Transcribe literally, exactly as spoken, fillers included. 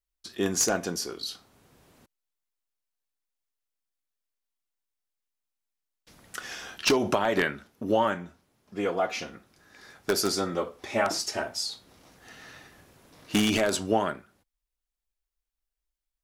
in sentences. Joe Biden won the election. This is in the past tense. He has won.